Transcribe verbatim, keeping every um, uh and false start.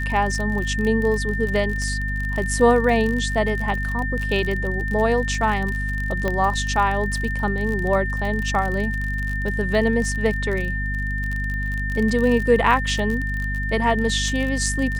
chasm which mingles with events had so arranged that it had complicated the loyal triumph of the lost child's becoming Lord Clancharlie with a venomous victory. In doing a good action, it had mischievously